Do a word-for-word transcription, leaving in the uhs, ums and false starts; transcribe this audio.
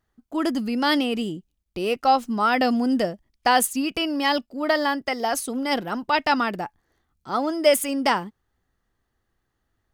ಕುಡದ್ ವಿಮಾನೇರಿ take off ಮಾಡಮುಂದ್ ತಾ ಸೀಟಿನ್ ಮ್ಯಾಲ್ ಕೂಡಲ್ಲಂತೆಲ್ಲಾ ಸುಮ್ನೆ ರಂಪಾಟ ಮಾಡ್ದಾ, ಅವನ್ ದೆಸಿಂದ